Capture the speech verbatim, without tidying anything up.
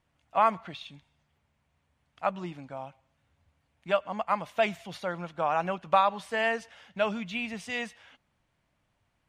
Oh, I'm a Christian. I believe in God. Yep, I'm a, I'm a faithful servant of God. I know what the Bible says, know who Jesus is.